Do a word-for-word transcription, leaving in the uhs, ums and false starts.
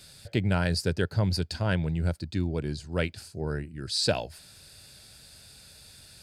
recognize that there comes a time when you have to do what is right for yourself.